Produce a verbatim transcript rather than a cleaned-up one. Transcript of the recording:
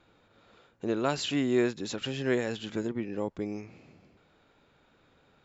In the last three years the subscription rate has steadily been dropping